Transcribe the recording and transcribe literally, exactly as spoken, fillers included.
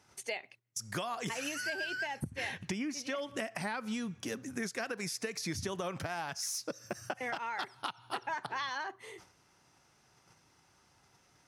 stick. It's gone. I used to hate that stick. Do you Did still you? have you? There's got to be sticks you still don't pass. There are.